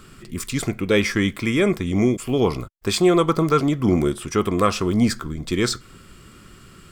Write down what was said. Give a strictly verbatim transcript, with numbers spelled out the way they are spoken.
И втиснуть туда еще и клиента ему сложно. Точнее, он об этом даже не думает, с учетом нашего низкого интереса.